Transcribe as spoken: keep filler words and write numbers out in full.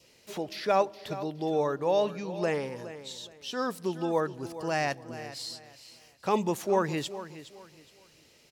Shout to the Lord, all you lands. Serve the Lord with gladness. Come before his